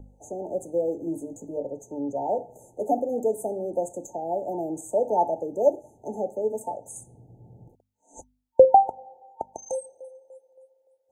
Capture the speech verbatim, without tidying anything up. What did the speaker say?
it's very easy to be able to change out. The company did send me this to try, and I'm so glad that they did, and hopefully this helps.